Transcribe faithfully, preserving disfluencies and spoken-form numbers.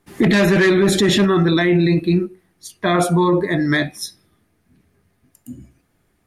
It has a railway station on the line linking Strasbourg and Metz.